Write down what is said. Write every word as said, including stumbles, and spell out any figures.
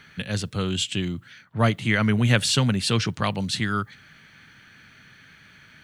as opposed to right here. I mean, we have so many social problems here